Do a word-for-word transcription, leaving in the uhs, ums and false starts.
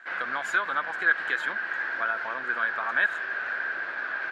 comme lanceur de n'importe quelle application. Voilà, par exemple, vous êtes dans les paramètres.